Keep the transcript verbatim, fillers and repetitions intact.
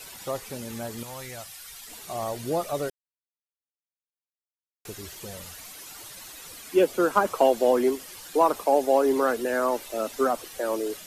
construction in Magnolia, uh, what other to be seeing? Yes, sir. High call volume. A lot of call volume right now uh, throughout the county.